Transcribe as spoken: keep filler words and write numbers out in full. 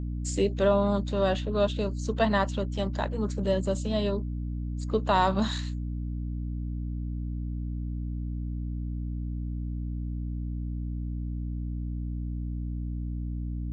Se pronto, eu acho que eu gosto que o Supernatural tinha um bocado de música delas assim, aí eu escutava.